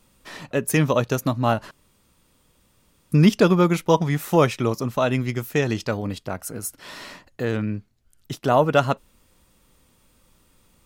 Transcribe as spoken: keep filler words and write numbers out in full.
Erzählen wir euch das nochmal. Nicht darüber gesprochen, wie furchtlos und vor allen Dingen, wie gefährlich der Honigdachs ist. Ähm, ich glaube, da habt